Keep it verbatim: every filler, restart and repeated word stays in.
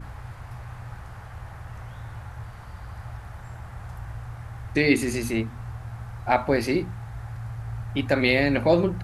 Sí, sí, sí, sí. Ah, pues sí. Y también juegos